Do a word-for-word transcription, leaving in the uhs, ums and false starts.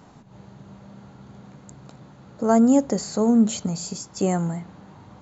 планеты солнечной системы